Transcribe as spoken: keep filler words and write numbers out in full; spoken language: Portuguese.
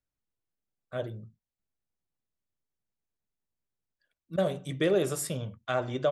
Carinho. Não, e e beleza, assim, ali dá